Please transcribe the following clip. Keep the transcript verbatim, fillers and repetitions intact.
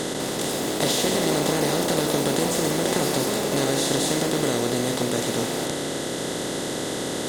e sceglie di mantenere alta la competenza del mercato. Devo essere sempre più bravo dei miei competitor.